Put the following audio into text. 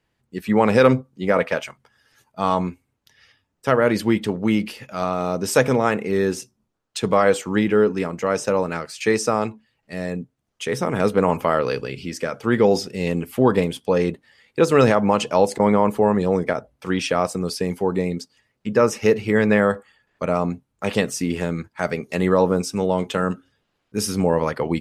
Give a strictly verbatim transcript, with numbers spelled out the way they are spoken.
If you want to hit him, you got to catch him. Um, Ty Rowdy's week to week. Uh, the second line is Tobias Reeder, Leon Draisaitl, and Alex Chiasson. And Chiasson has been on fire lately. He's got three goals in four games played. He doesn't really have much else going on for him. He only got three shots in those same four games. He does hit here and there, but um, I can't see him having any relevance in the long term. This is more of like a